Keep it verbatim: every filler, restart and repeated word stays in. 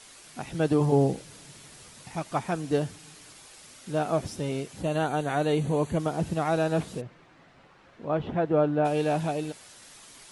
أحمده حق حمده لا أحصي ثناء عليه وكما أثنى على نفسه، وأشهد أن لا إله إلا